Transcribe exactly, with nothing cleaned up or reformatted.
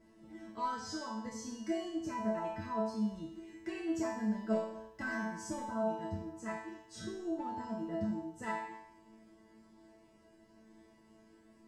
啊，使我们的心更加的来靠近你，更加的能够感受到你的同在，触摸到你的同在。